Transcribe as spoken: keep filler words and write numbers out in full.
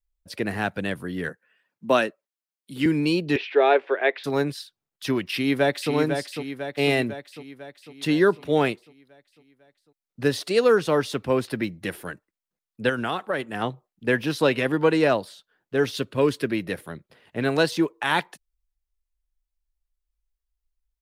It's going to happen every year. But you need to strive for excellence to achieve excellence. Achieve, achieve, and achieve, achieve, to your point, the Steelers are supposed to be different. They're not right now. They're just like everybody else. They're supposed to be different. And unless you act